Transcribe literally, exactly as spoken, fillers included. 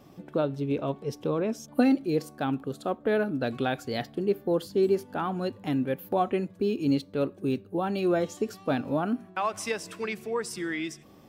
twelve G B of storage. When it's come to software, the Galaxy S twenty-four series come with Android fourteen P installed with One U I six point one. Galaxy S twenty-four series